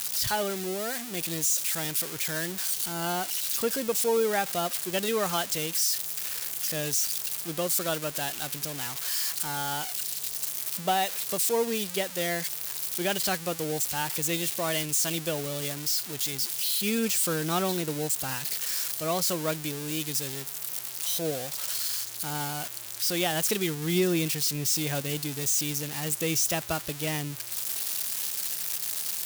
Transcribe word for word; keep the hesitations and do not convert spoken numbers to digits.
Tyler Moore making his triumphant return. Uh, quickly before we wrap up, we got to do our hot takes, because we both forgot about that up until now. Uh, but before we get there, we got to talk about the Wolfpack, because they just brought in Sonny Bill Williams, which is huge for not only the Wolfpack, but also rugby league as a whole. Uh, so yeah, that's going to be really interesting to see how they do this season as they step up again